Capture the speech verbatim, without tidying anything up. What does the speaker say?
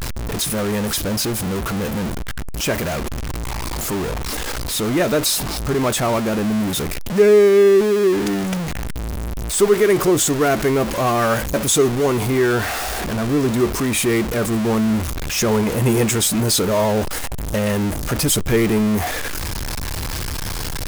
It's very inexpensive, no commitment. Check it out, for real. So yeah, that's pretty much how I got into music. Yay! So we're getting close to wrapping up our episode one here, and I really do appreciate everyone showing any interest in this at all and participating